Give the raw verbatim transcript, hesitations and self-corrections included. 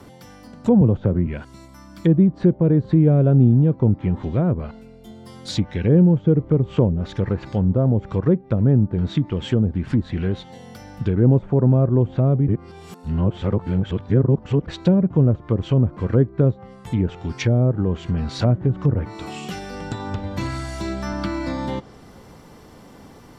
¿Cómo lo sabía? Edith se parecía a la niña con quien jugaba. Si queremos ser personas que respondamos correctamente en situaciones difíciles, debemos formar los hábitos, no estar con las personas correctas y escuchar los mensajes correctos.